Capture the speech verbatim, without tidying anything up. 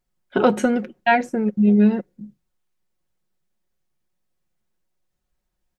Atanıp gidersin diye mi?